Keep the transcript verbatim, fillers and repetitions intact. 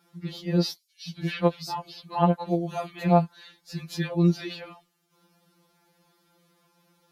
Mich erst Shops Marco oder mehr sind sehr unsicher.